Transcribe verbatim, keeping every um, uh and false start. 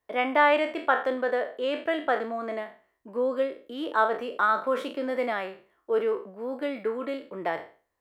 രണ്ടായിരത്തി പത്തൊൻപത് ഏപ്രിൽ പതിമൂന്നിന് ഗൂഗിൾ ഈ അവധി ആഘോഷിക്കുന്നതിനായി ഒരു ഗൂഗിൾ ഡൂഡിൽ ഉണ്ടാക്കി.